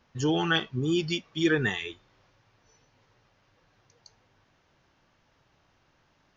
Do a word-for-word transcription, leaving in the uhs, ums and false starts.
Regione Midi-Pirenei.